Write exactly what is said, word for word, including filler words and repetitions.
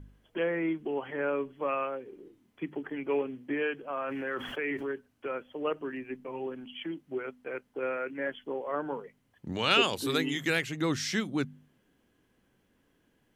They will have, uh, people can go and bid on their favorite uh, celebrity to go and shoot with at the Nashville Armory. Wow, so then you can actually go shoot with